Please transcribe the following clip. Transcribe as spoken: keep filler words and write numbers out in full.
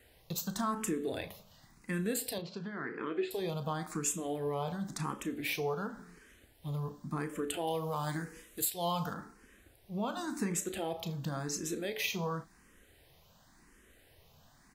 It's the top tube length. And this tends to vary. Obviously, on a bike for a smaller rider, the top tube is shorter. On the bike for a taller rider, it's longer. One of the things the top tube does is it makes sure